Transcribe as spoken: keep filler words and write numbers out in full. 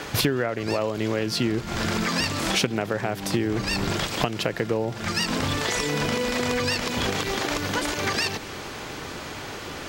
if you're routing well anyways, you should never have to uncheck a goal.